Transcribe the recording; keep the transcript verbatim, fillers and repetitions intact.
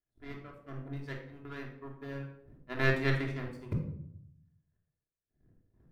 rate of companies acting to improve their energy efficiency.